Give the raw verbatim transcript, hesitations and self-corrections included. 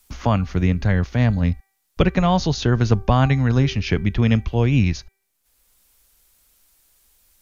fun for the entire family, but it can also serve as a bonding relationship between employees.